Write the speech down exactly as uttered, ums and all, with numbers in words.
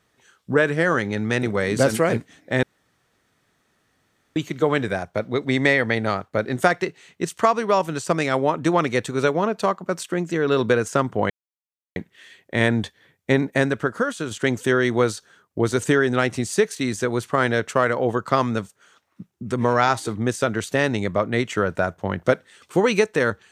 red herring in many ways. That's and, right. And, and we could go into that, but we may or may not. But in fact, it, it's probably relevant to something I want do want to get to, because I want to talk about string theory a little bit at some point. And and and the precursor to string theory was was a theory in the nineteen sixties that was trying to try to overcome the the morass of misunderstanding about nature at that point. But before we get there,